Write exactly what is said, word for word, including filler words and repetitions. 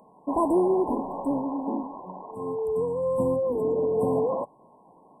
Da-doo-da-doo.